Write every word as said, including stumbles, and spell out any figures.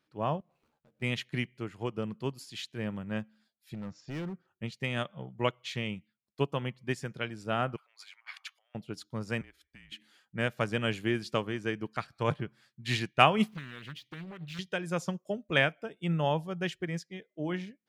atual, tem as criptos rodando todo o sistema, né, financeiro, a gente tem a, o blockchain totalmente descentralizado, com os smart contracts, com as N F Ts, né, fazendo às vezes talvez aí do cartório digital, enfim, a gente tem uma digitalização completa e nova da experiência que hoje